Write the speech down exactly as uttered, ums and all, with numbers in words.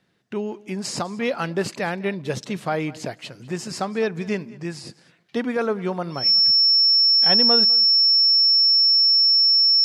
to in some way understand and justify its actions. This is somewhere within, this is typical of human mind. Animals